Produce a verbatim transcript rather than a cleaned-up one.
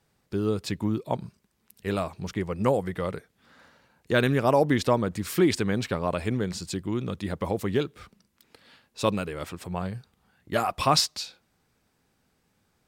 beder til Gud om, eller måske hvornår vi gør det. Jeg er nemlig ret overbevist om, at de fleste mennesker retter henvendelse til Gud, når de har behov for hjælp. Sådan er det i hvert fald for mig. Jeg er præst.